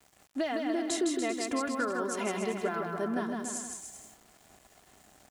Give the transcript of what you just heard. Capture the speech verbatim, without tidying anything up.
Then the two next-door girls handed round the nuts.